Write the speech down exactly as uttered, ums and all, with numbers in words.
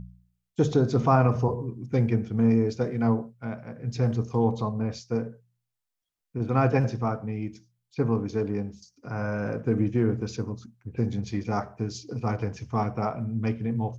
just as a final thought, thinking for me is that, you know, uh, in terms of thoughts on this, that there's an identified need, civil resilience, uh, the review of the Civil Contingencies Act has, has identified that and making it more